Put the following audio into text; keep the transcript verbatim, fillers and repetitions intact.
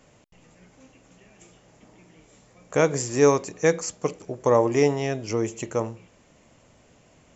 как сделать экспорт управления джойстиком